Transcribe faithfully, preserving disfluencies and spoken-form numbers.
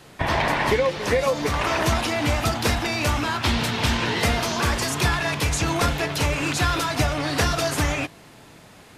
Get open, get open.